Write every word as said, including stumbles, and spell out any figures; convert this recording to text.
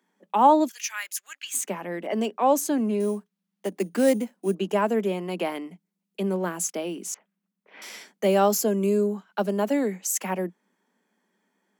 All of the tribes would be scattered, and they also knew that the good would be gathered in again in the last days. They also knew of another scattered